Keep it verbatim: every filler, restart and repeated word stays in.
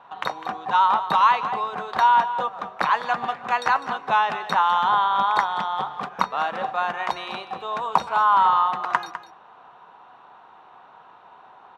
खुदा पाए खुदा तो कलम कलम करता बर बरने तो साम